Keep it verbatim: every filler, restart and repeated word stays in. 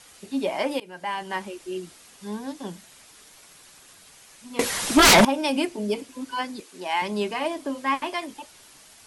Chứ dễ gì mà ban mà thì gì. Ừm. Với lại thấy Negip cũng dễ thương hơn, dạ, nhiều cái tương tác á, nhiều cái